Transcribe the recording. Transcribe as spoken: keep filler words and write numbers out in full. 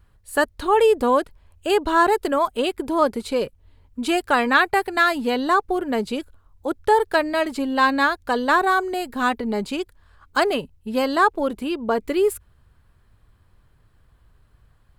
સથોડ્ડી ધોધ એ ભારતનો એક ધોધ છે જે કર્ણાટકના યેલ્લાપુર નજીક, ઉત્તર કન્નડ જિલ્લાના કલ્લારામને ઘાટ નજીક અને યેલ્લાપુરથી બત્રીસ